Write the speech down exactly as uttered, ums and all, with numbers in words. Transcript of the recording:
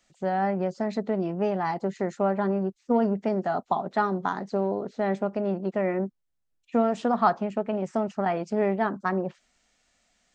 子也算是对你未来就是说让你多一份的保障吧。就虽然说给你一个人说说的好听，说给你送出来，也就是让把你